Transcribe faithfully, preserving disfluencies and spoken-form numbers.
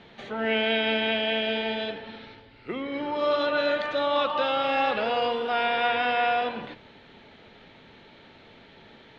Friend, who would have thought that a lamb